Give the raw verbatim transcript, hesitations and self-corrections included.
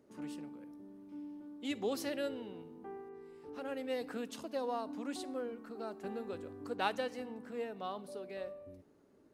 부르시는 거예요. 이 모세는 하나님의 그 초대와 부르심을 그가 듣는 거죠. 그 낮아진 그의 마음속에